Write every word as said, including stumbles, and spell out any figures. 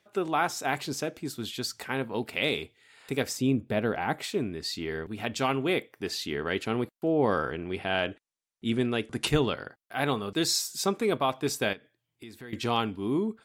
The last action set piece was just kind of okay. I think I've seen better action this year. We had John Wick this year, right? John Wick four, and we had even like The Killer. I don't know. There's something about this that is very John Woo,